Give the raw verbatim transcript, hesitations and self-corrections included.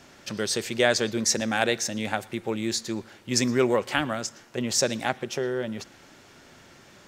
So if you guys are doing cinematics and you have people used to using real-world cameras, then you're setting aperture and you're